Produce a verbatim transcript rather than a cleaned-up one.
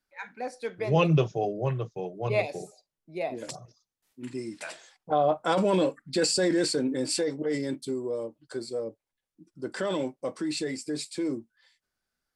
I'm blessed to have been wonderful, here. wonderful, wonderful. Yes, yes. Yeah, indeed. Uh, I want to just say this and, and segue into, uh, because uh, the Colonel appreciates this too.